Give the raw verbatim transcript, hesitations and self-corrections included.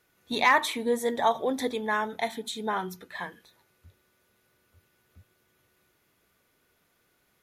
Die Erdhügel sind auch unter dem Namen Effigy Mounds bekannt.